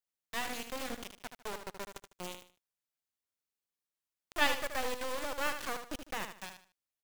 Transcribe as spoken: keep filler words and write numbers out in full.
อันนี้ก็ยังติดกับตัวตรงนี้ใครจะไปรู้แล้วว่าเขาคิดแบบ